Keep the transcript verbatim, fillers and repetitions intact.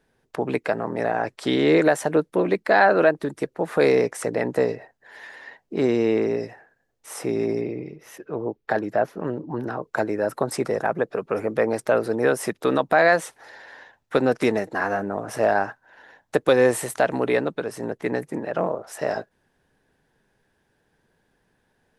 Pública, no, mira, aquí la salud pública durante un tiempo fue excelente. Y sí, s- hubo calidad, un- una calidad considerable, pero por ejemplo en Estados Unidos, si tú no pagas, pues no tienes nada, ¿no? O sea, te puedes estar muriendo, pero si no tienes dinero, o sea,